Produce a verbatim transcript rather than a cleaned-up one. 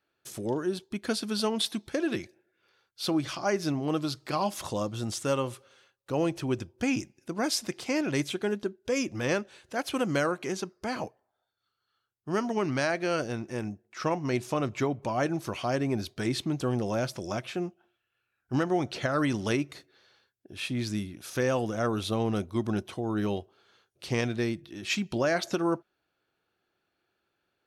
for is because of his own stupidity. So he hides in one of his golf clubs instead of going to a debate. The rest of the candidates are going to debate, man. That's what America is about. Remember when MAGA and, and Trump made fun of Joe Biden for hiding in his basement during the last election? Remember when Carrie Lake, she's the failed Arizona gubernatorial candidate, she blasted her